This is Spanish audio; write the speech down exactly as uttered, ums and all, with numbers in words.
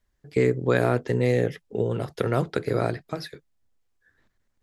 que pueda tener un astronauta que va al espacio.